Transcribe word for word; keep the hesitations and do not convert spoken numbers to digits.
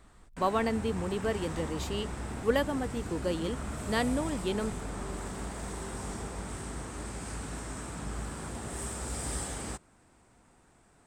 பவணந்தி முனிவர் என்ற ரிஷி உலகமதி குகையில் நன்னூல் எனும்